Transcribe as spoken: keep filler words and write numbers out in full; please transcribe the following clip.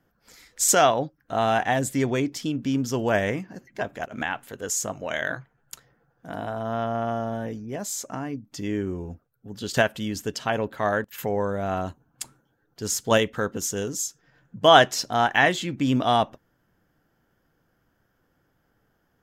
So, uh, as the away team beams away, I think I've got a map for this somewhere. Uh, yes, I do. We'll just have to use the title card for uh, display purposes. But uh, as you beam up,